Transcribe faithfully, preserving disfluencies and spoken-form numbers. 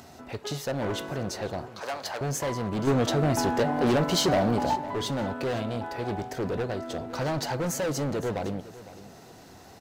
백칠십삼 에 오십팔인 제가 가장 작은 사이즈인 미디움을 착용했을 때 이런 핏이 나옵니다. 보시면 어깨 라인이 되게 밑으로 내려가 있죠. 가장 작은 사이즈인데도 말입니다.